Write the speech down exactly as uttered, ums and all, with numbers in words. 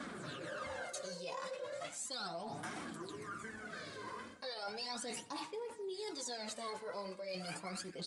Yeah, so, I don't know, Mia's like, I feel like Mia deserves to have her own brand new car seat this